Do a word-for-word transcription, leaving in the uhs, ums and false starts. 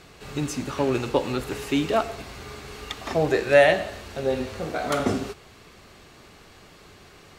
into the hole in the bottom of the feeder, hold it there, and then come back around to the